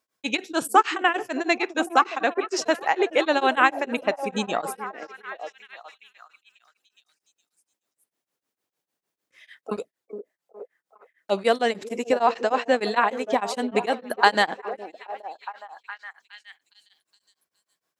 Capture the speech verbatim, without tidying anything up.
جيت للصح، أنا عارفة إن أنا جيت للصح، أنا ما كنتش هاسألِك إلا لو أنا عارفة إنِّك هتفيديني أصلًا. طب طب يالّا نبتدي كده واحدة، واحدة بالله عليكِ عشان بجد أنا